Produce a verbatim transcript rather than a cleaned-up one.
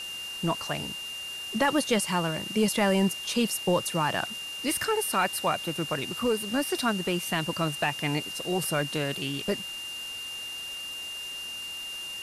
not clean. That was Jess Halloran, the Australian's chief sports writer. This kind of sideswiped everybody because most of the time the beef sample comes back and it's also dirty, but